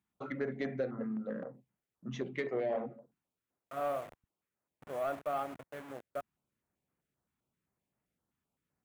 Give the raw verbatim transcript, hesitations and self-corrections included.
كبير جدا من من شركته يعني. اه، وقال بقى عنده حلم وبتاع.